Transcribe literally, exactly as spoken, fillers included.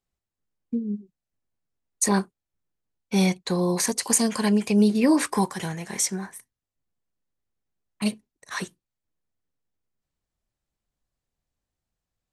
うん。じゃあ、えっと、幸子さんから見て右を福岡でお願いします。はい。はい。